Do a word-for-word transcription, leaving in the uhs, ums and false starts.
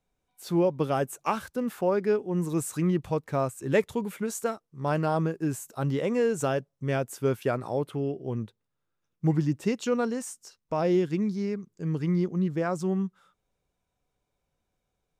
zur bereits achten Folge unseres Ringi-Podcasts Elektrogeflüster. Mein Name ist Andi Engel, seit mehr als zwölf Jahren Auto- und Mobilitätsjournalist bei Ringi im Ringi-Universum.